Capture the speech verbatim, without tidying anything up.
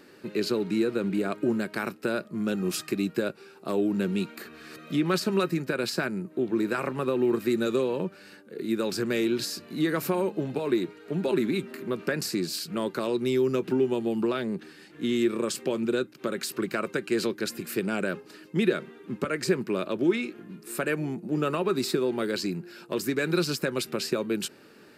És el dia d'enviar una carta manuscrita a un amic. I m'ha semblat interessant oblidar-me de l'ordinador i dels emails i agafar un boli, un boli Bic, no et pensis, no cal ni una pluma Montblanc, i respondre't per explicar-te què és el que estic fent ara. Mira, per exemple, avui farem una nova edició del magazín. Els divendres estem especialment